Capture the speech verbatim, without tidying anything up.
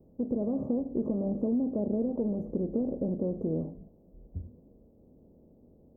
su trabajo y comenzó una carrera como escritor en Tokio.